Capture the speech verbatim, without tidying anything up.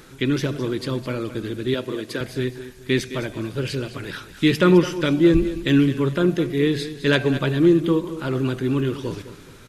que no se ha aprovechado para lo que debería aprovecharse, que es para conocerse la pareja. Y estamos también en lo importante que es el acompañamiento a los matrimonios jóvenes.